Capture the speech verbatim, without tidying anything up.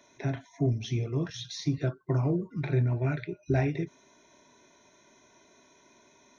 evitar fums i olors siga prou renovar l'aire.